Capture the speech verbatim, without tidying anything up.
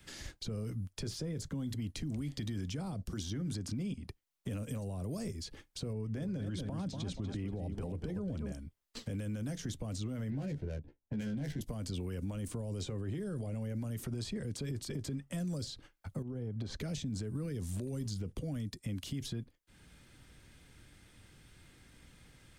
So to say it's going to be too weak to do the job presumes its need in a, in a lot of ways. So then the, then response, the response just would be, well, build a bigger one then. And then the next response is, we don't have any money for that. And then the next response is, well, we have money for all this over here. Why don't we have money for this here? It's a, it's it's an endless array of discussions that really avoids the point and keeps it